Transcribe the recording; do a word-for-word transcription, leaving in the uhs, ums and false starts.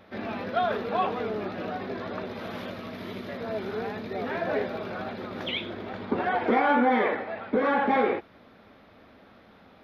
Down there,